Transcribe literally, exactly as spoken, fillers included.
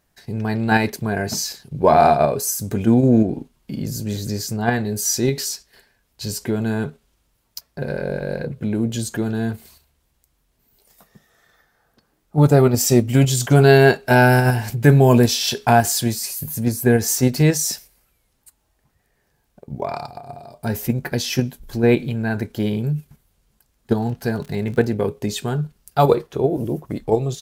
in my nightmares. Wow, blue is with this nine and six. Just gonna uh, blue just gonna what I want to say blue just gonna uh, demolish us with, with their cities. Wow, I think I should play another game. Don't tell anybody about this one. Oh wait, oh look, we almost